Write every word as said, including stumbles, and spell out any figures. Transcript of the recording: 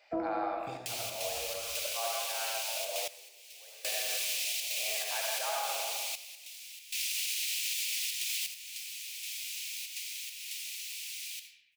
Um, kind of always listened to the podcast, always listened, and I've gotten